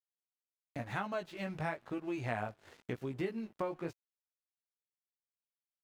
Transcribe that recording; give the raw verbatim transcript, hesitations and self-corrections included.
And how much impact could we have if we didn't focus